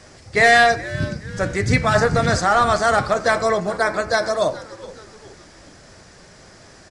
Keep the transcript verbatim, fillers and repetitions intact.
કે તિથિ પાછળ તમે સારામાં સારા ખર્ચા કરો, મોટા ખર્ચા કરો,